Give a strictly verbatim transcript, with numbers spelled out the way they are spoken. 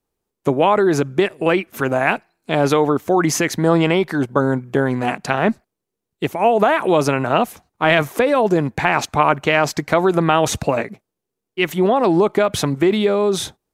The water is a bit late for that, as over forty-six million acres burned during that time. If all that wasn't enough, I have failed in past podcasts to cover the mouse plague. If you want to look up some videos